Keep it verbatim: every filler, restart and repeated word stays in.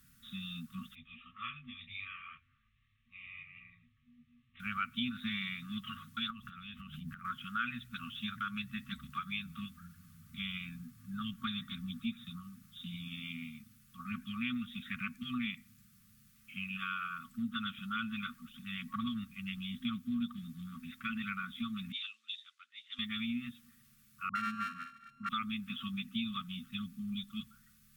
si Constitucional debería eh, rebatirse en otros fueros, tal vez los internacionales, pero ciertamente este agrupamiento eh, no puede permitirse, ¿no? Si reponemos, si se repone en la Junta Nacional de la eh, perdón, en el Ministerio Público como fiscal de la Nación el día lunes a Patricia Benavides, habrá totalmente sometido al Ministerio Público